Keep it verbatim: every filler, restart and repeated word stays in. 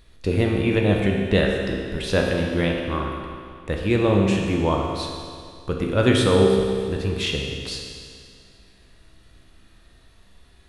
To him even after death did Persephone grant mind, that he alone should be wise, but the other souls flitting shades.